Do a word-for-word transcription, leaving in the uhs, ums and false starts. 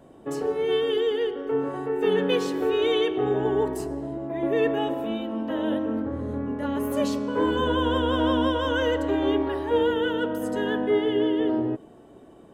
Will mich Wehmut überwinden, dass ich bald im Herbste bin.